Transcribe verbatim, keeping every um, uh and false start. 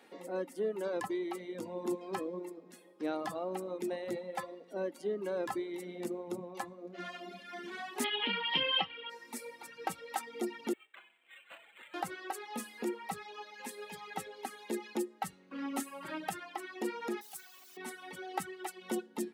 अजनबी हूँ, यहाँ मैं अजनबी हूँ।